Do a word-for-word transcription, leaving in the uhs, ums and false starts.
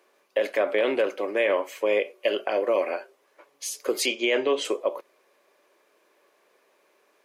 El campeón del torneo fue el Aurora, consiguiendo su octavo título.